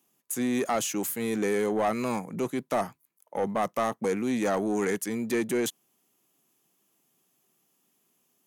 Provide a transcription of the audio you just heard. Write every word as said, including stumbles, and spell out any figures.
tí aṣòfin ilé wa náà dókítà Ọbátà pẹ̀lú ìyàwó rẹ̀ ti ń jẹ́jọ́ ẹ̀sùn